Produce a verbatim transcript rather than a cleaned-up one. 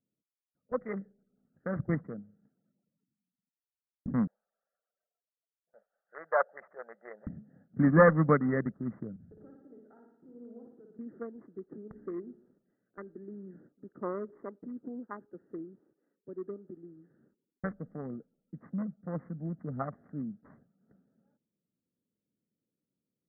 Okay, first question. Hmm. Read that question again. Please let everybody hear the question. The person is asking what's the difference between faith and belief, because some people have the faith, but they don't believe. First of all, it's not possible to have faith